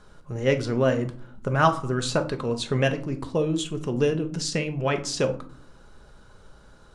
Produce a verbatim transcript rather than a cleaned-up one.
When the eggs are laid, the mouth of the receptacle is hermetically closed with a lid of the same white silk.